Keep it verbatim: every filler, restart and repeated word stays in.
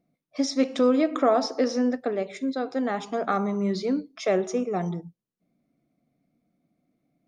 His Victoria Cross is in the collections of the National Army Museum, Chelsea, London.